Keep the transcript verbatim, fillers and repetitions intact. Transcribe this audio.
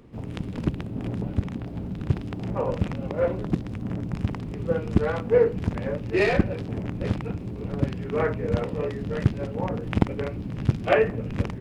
Oh, well, you've been around here, man. Yeah, that's excellent. How did you like it? I saw you drinking that water. But then, I